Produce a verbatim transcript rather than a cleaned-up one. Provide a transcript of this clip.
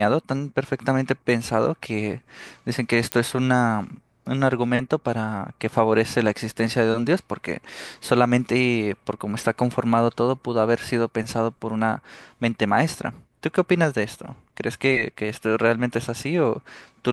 tan perfectamente pensado que dicen que esto es una, un argumento para que favorece la existencia de un Dios, porque solamente por cómo está conformado todo pudo haber sido pensado por una mente maestra. ¿Tú qué opinas de esto? ¿Crees que, que esto realmente es así o tú